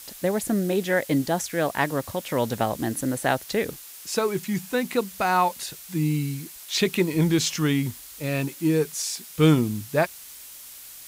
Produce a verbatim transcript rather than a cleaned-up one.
there were some major industrial agricultural developments in the South, too. So if you think about the chicken industry and its boom, that